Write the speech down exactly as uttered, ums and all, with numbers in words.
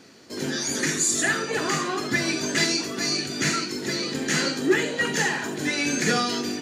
Sound your heart, beat, beat, beat, beat, beat. Ring the bell, ding dong.